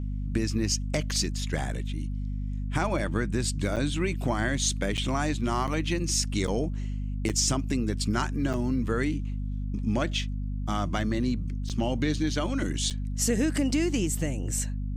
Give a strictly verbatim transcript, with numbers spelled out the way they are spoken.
business exit strategy. However, this does require specialized knowledge and skill. It's something that's not known very much uh, by many small business owners. So who can do these things?